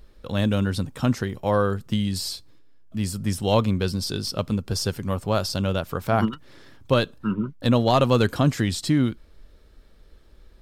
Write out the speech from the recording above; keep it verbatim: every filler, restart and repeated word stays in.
landowners in the country are these these these logging businesses up in the Pacific Northwest. I know that for a fact. Mm-hmm. But mm-hmm. in a lot of other countries too,